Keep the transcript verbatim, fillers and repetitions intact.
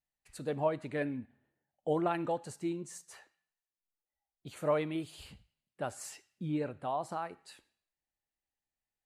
zu dem heutigen Online-Gottesdienst. Ich freue mich, dass ihr da seid.